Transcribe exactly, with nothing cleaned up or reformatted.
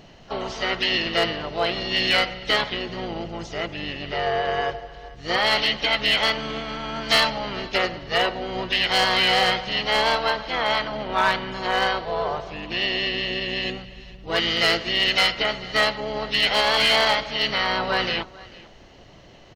سبيل الغي يتخذوه سبيلا ذلك بأنهم كذبوا بآياتنا وكانوا عنها غافلين والذين كذبوا بآياتنا ولقاء